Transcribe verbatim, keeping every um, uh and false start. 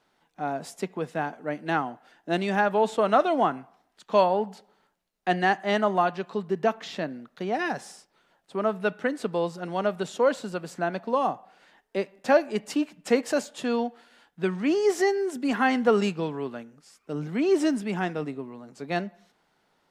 uh, stick with that right now. And then you have also another one. It's called an analogical deduction, qiyas. It's one of the principles and one of the sources of Islamic law. It, it takes us to the reasons behind the legal rulings. The reasons behind the legal rulings. Again,